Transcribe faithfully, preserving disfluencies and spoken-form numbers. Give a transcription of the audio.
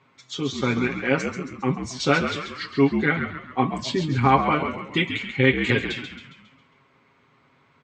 Zu seiner ersten Amtszeit schlug er Amtsinhaber Dick Hackett.